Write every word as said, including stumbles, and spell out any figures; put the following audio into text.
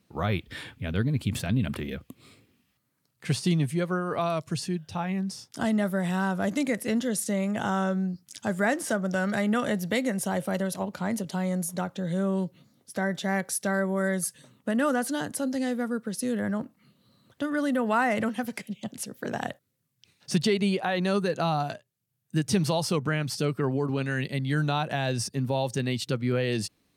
right, yeah, they're going to keep sending them to you. Christine, have you ever uh, pursued tie-ins? I never have. I think it's interesting. Um, I've read some of them. I know it's big in sci-fi. There's all kinds of tie-ins, Doctor Who, Star Trek, Star Wars. But no, that's not something I've ever pursued. I don't don't really know why. I don't have a good answer for that. So J D, I know that uh, that Tim's also a Bram Stoker award winner, and you're not as involved in H W A as